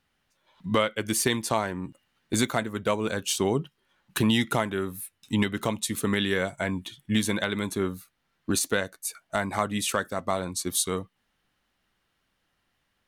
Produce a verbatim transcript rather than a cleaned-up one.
But at the same time, is it kind of a double-edged sword? Can you kind of, you know, become too familiar and lose an element of respect? And how do you strike that balance, if so?